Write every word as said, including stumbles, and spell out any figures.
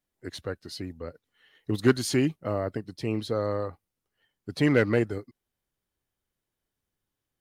expect to see. But it was good to see. Uh, I think the teams, uh, the team that made the